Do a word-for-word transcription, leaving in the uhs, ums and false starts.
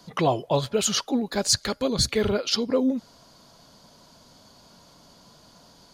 Inclou els braços col·locats cap a l'esquerra sobre un